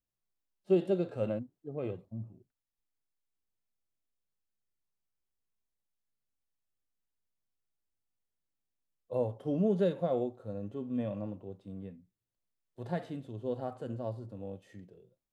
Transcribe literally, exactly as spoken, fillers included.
所以这个可能是会有冲突。哦，土木这一块我可能就没有那么多经验，不太清楚说他证照是怎么取得的。